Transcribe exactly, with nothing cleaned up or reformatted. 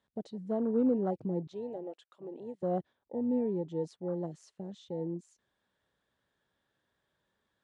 But then women like my Jean are not common either, or marriages were less fashions.